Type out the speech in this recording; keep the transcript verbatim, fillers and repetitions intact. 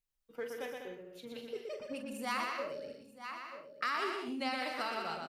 perspective to me. Exactly. Exactly. I never thought about